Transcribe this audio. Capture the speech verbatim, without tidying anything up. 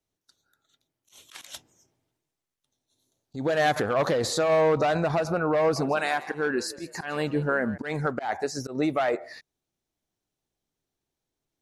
He went after her. Okay, so then the husband arose and went after her to speak kindly to her and bring her back. This is the Levite